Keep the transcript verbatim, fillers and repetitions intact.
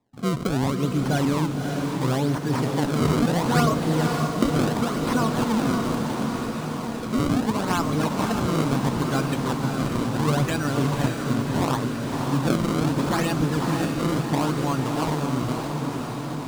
Looking Canyon, around the generally right. Right position, hard one.